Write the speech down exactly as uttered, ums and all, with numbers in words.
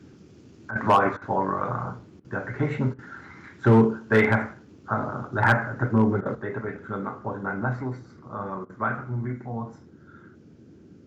advice for uh, the application. So they have uh, they have at the moment a database of forty-nine vessels uh, with write-up reports.